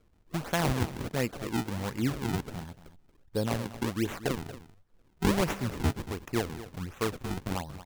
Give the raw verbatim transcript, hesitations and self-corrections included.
He found his mistakes were even more easily attacked than on the previous day. The Western troops were killed in the first encounter,